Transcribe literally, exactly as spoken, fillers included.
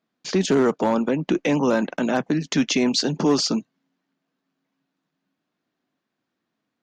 Leslie thereupon went to England and appealed to James in person.